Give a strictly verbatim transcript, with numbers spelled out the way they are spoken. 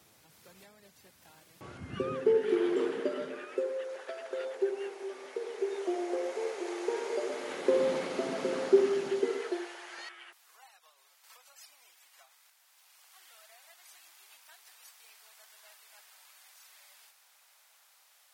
Andiamoli a cercare.